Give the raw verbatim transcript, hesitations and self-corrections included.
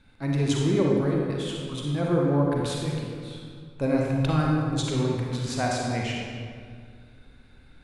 and his real greatness was never more conspicuous than at the time of Mister Lincoln's assassination.